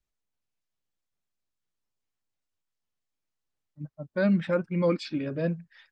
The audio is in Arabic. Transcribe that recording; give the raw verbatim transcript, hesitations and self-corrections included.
انا حرفيا مش عارف ليه ما قلتش اليابان.